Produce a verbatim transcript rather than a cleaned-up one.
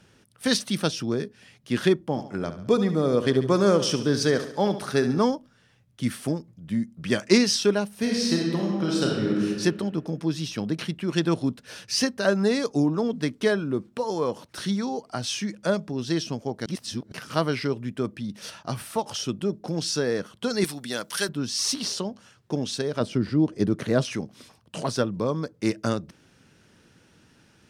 Festif à souhait, qui répand la bonne humeur et le bonheur sur des airs entraînants qui font du bien. Et cela fait sept ans que ça dure. Sept ans de composition, d'écriture et de route. Cette année, au long desquelles le Power Trio a su imposer son rock'n'roll ravageur d'utopie. À force de concerts, tenez-vous bien, près de six cents concerts à ce jour et de création. Trois albums et un...